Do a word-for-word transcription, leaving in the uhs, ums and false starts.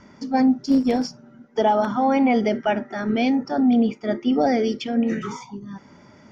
Banquillos trabajó en el departamento administrativo de dicha universidad.